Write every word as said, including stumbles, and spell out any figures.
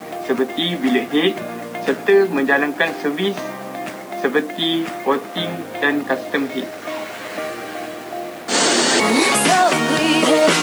seperti bilik head serta menjalankan servis seperti porting dan custom head.